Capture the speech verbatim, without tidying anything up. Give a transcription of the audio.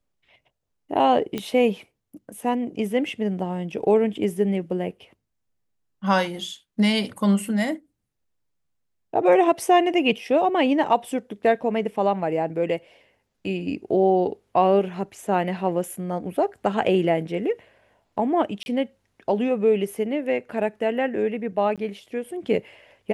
Ya şey, sen izlemiş miydin daha önce? Orange is the New Black. Hayır. Ne konusu ne? Ya böyle hapishanede geçiyor ama yine absürtlükler, komedi falan var yani böyle e, o ağır hapishane havasından uzak, daha eğlenceli. Ama içine alıyor böyle seni ve karakterlerle öyle bir bağ geliştiriyorsun ki